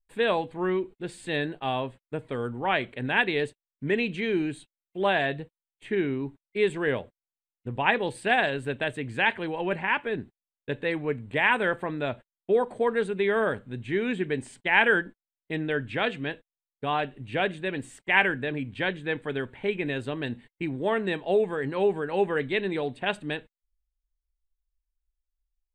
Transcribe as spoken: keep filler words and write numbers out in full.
filled through the sin of the Third Reich, and that is many Jews fled to Israel. The Bible says that that's exactly what would happen, that they would gather from the four quarters of the earth. The Jews who'd been scattered in their judgment, God judged them and scattered them. He judged them for their paganism, and he warned them over and over and over again in the Old Testament.